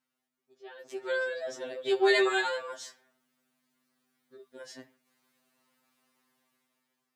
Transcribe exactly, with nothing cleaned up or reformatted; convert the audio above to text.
Y huele mal además. No sé.